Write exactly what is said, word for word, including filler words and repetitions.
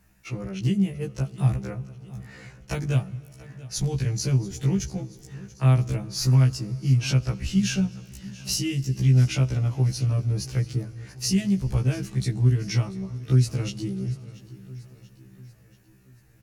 рождения это ардра. Тогда смотрим целую строчку. Ардра, Свати и Шатабхиша. Все эти три накшатры находятся на одной строке. Все они попадают в категорию джанма, то есть рождение.